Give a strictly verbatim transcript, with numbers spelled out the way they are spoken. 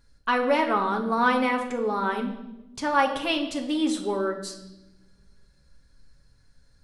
I read on, line after line, till I came to these words.